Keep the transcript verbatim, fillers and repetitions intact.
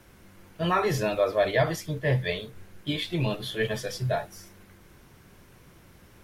analisando as variáveis que intervêm e estimando suas necessidades.